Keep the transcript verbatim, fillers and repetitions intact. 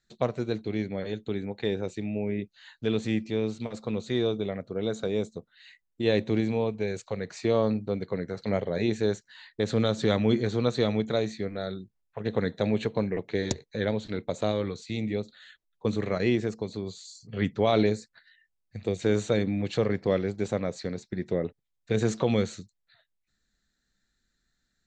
partes del turismo. Hay el turismo que es así muy de los sitios más conocidos, de la naturaleza y esto. Y hay turismo de desconexión, donde conectas con las raíces. Es una ciudad muy, es una ciudad muy tradicional porque conecta mucho con lo que éramos en el pasado, los indios, con sus raíces, con sus rituales. Entonces hay muchos rituales de sanación espiritual. Entonces es como es,